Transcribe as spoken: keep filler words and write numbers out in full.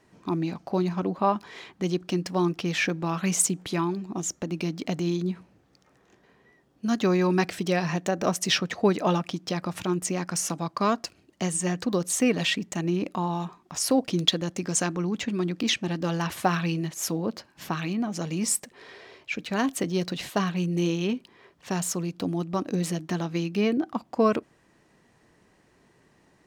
ami a konyharuha, de egyébként van később a récipient, az pedig egy edény. Nagyon jól megfigyelheted azt is, hogy hogy alakítják a franciák a szavakat. Ezzel tudod szélesíteni a, a szókincsedet igazából úgy, hogy mondjuk ismered a la farine szót, farine az a liszt, és hogyha látsz egy ilyet, hogy fariné, felszólító módban őzeddel a végén, akkor